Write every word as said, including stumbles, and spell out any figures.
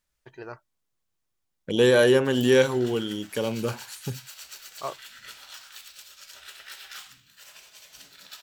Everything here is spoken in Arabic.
الشكل ده. اللي هي ايام الياهو والكلام ده. اه.